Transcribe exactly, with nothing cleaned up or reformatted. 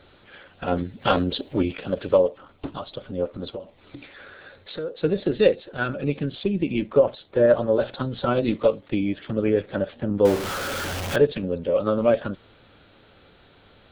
Um, and we kind of develop our stuff in the open as well. So, so this is it, um, and you can see that you've got there on the left-hand side, you've got the familiar kind of thimble editing window, and on the right-hand